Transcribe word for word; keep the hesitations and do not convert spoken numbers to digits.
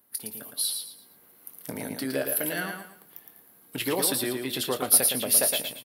sixteenth notice. I'm going to do that for now. What you could also do is just work on section by section.